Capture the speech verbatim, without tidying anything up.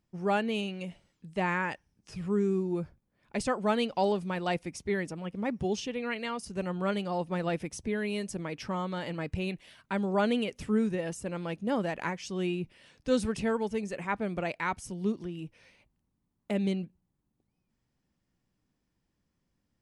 running that through, I start running all of my life experience. I'm like, am I bullshitting right now? So then I'm running all of my life experience and my trauma and my pain. I'm running it through this. And I'm like, no, that actually, those were terrible things that happened, but I absolutely am in,